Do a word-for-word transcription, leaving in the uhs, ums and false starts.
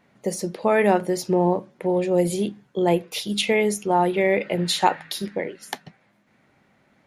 The support of the small bourgeoisie, like teachers, lawyers, and shopkeepers.